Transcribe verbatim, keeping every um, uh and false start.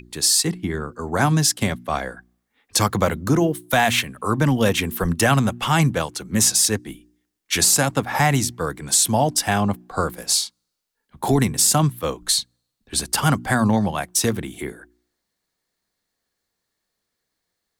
Just sit here around this campfire and talk about a good old-fashioned urban legend from down in the Pine Belt of Mississippi, just south of Hattiesburg in the small town of Purvis. According to some folks, there's a ton of paranormal activity here.